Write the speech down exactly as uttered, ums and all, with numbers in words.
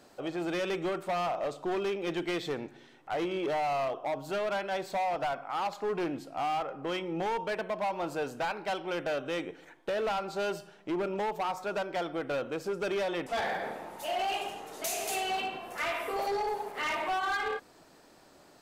which is really good for uh, schooling education. I uh, observed and I saw that our students are doing more better performances than calculator. They tell answers even more faster than calculator. This is the reality. eight, let's say, add two, add one.